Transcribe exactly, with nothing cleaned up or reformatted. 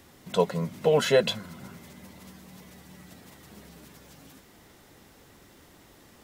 talking bullshit.